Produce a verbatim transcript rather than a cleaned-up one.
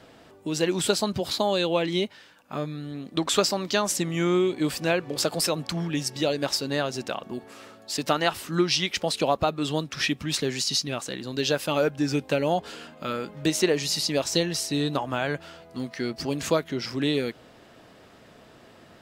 aux alliés, ou soixante pour cent aux héros alliés. Euh, donc soixante-quinze c'est mieux, et au final bon ça concerne tout, les sbires, les mercenaires, et cetera. Donc c'est un nerf logique, je pense qu'il n'y aura pas besoin de toucher plus la justice universelle. Ils ont déjà fait un up des autres talents, euh, baisser la justice universelle c'est normal. Donc euh, pour une fois que je voulais... Euh,